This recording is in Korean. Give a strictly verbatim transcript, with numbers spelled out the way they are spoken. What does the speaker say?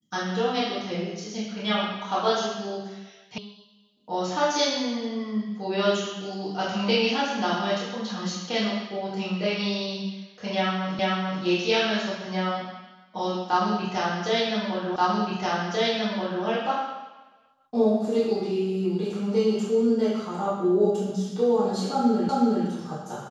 안 정해도 되지. 그냥 가가지고 어, 사진 보여주고, 아, 댕댕이 사진 나무에 조금 장식해놓고, 댕댕이 그냥, 그냥 얘기하면서 그냥, 어, 나무 밑에 앉아있는 걸로, 나무 밑에 앉아있는 걸로 할까? 어, 그리고 우리, 우리 댕댕이 좋은 데 가라고 좀 기도하는 시간을, 시간을 좀 갖자.